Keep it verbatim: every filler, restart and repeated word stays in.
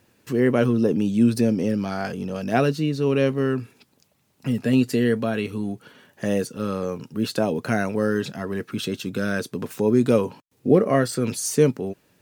for everybody who let me use them in my, you know, analogies or whatever. And thank you to everybody who has um, reached out with kind words. I really appreciate you guys. But before we go, what are some simple